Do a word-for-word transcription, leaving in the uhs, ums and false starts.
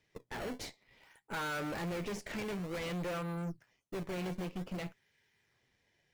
out. Um, and they're just kind of random, your brain is making connections